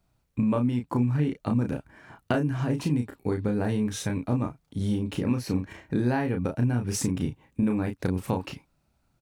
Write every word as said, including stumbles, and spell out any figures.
ꯃꯃꯤ ꯀꯨꯝꯍꯩ ꯑꯃꯗ ꯑꯟꯍꯥꯢꯖꯤꯅꯤꯛ ꯑꯣꯏꯕ ꯂꯥꯏꯌꯦꯡꯁꯪ ꯑꯃ ꯌꯦꯡꯈꯤ ꯑꯃꯁꯨꯡ ꯂꯥꯏꯔꯕ ꯑꯅꯥꯕꯁꯤꯡꯒꯤ ꯅꯨꯡꯉꯥꯏꯇꯕ ꯐꯥꯎꯈꯤ꯫